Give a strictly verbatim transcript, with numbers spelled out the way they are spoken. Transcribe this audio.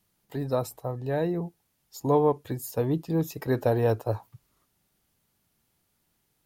Предоставляю слово представителю Секретариата.